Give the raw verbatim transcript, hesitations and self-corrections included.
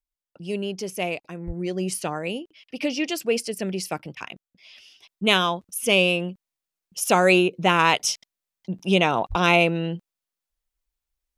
you need to say, I'm really sorry, because you just wasted somebody's fucking time. Now, saying, sorry that, you know, I'm